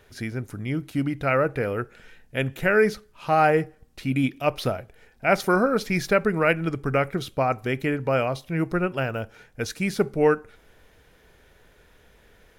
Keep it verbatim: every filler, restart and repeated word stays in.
season for new Q B Tyrod Taylor and carries high T D upside. As for Hurst, he's stepping right into the productive spot vacated by Austin Hooper in Atlanta as key support